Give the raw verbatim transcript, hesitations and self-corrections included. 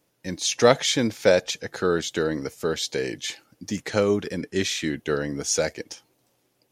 Instruction fetch occurs during the first stage, decode and issue during the second.